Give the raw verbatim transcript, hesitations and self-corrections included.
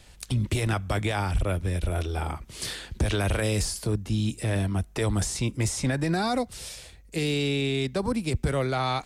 in piena bagarre per, la, per l'arresto di eh, Matteo Massi, Messina Denaro. E dopodiché però la